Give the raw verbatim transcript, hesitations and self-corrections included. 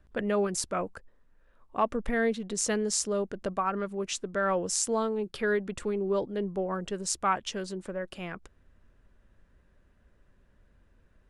but no one spoke. While preparing to descend the slope at the bottom of which the barrel was slung and carried between Wilton and Bourne to the spot chosen for their camp.